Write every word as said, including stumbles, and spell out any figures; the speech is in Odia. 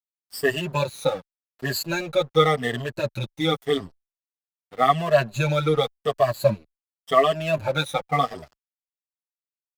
ସେହି ବର୍ଷ କ୍ରିଷ୍ଣାଙ୍କ ଦ୍ୱାରା ନିର୍ମିତ ତୃତୀୟ ଫିଲ୍ମ 'ରାମ ରାଜ୍ୟମଲୁ ରକ୍ତ ପାସମ୍' ଚଳନୀୟ ଭାବେ ସଫଳ ହେଲା ।